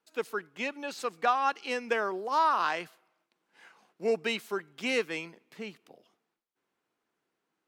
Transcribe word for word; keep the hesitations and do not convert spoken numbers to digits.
the forgiveness of God in their life will be forgiving people.